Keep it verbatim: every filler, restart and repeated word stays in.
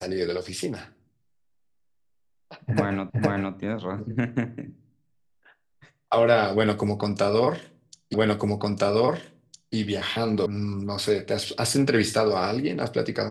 a nivel de la oficina. Bueno, bueno, tienes razón. Ahora, bueno, como contador, bueno, como contador y viajando, mm, no sé, ¿te has, has entrevistado a alguien? ¿Has platicado